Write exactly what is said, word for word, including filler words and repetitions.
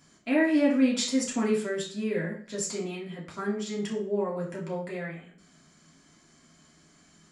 Ere he had reached his twenty-first year, Justinian had plunged into war with the Bulgarians.